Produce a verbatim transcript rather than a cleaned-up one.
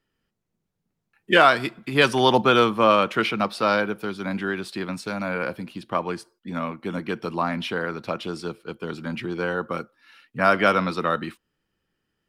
Yeah, he, he has a little bit of uh, attrition upside if there's an injury to Stevenson. I, I think he's probably you know going to get the lion's share of the touches if if there's an injury there. But yeah, I've got him as an R B